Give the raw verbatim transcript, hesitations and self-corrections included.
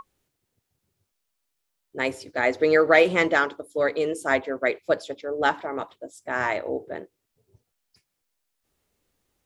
Nice, you guys. Bring your right hand down to the floor inside your right foot. Stretch your left arm up to the sky, open.